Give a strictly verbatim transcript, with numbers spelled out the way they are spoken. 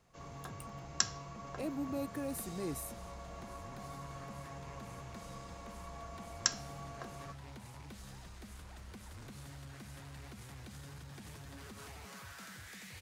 Emume ekeresimesi.